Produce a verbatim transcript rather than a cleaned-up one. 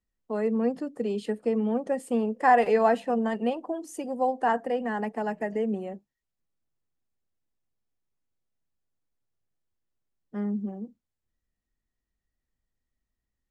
Foi muito triste. Eu fiquei muito assim, cara, eu acho que eu na- nem consigo voltar a treinar naquela academia. Uhum.